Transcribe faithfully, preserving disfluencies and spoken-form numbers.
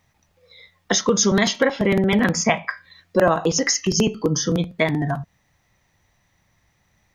Es consumeix preferentment en sec, però és exquisit consumit tendre.